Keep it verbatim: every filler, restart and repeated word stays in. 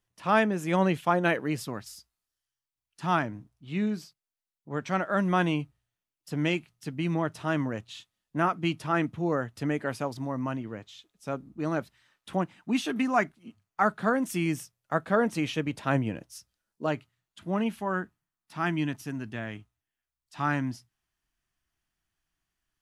Time is the only finite resource. Time. Use, we're trying to earn money to make, to be more time rich, not be time poor to make ourselves more money rich. So we only have twenty, we should be like, our currencies, our currency should be time units. Like twenty-four time units in the day times